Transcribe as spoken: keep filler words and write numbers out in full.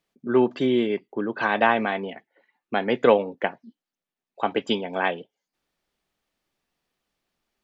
รูปที่คุณลูกค้าได้มาเนี่ยมันไม่ตรงกับความเป็นจริงอย่างไร